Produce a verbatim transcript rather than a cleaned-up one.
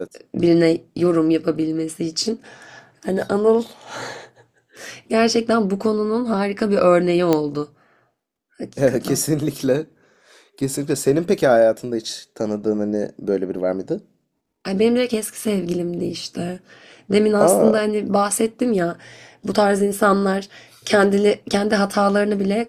Evet. birine yorum yapabilmesi için. Hani Anıl gerçekten bu konunun harika bir örneği oldu. Hakikaten. Kesinlikle. Kesinlikle. Senin peki hayatında hiç tanıdığın hani böyle biri var mıydı? Ay benim direkt eski sevgilimdi işte. Demin aslında Aa, hani bahsettim ya bu tarz insanlar kendili, kendi hatalarını bile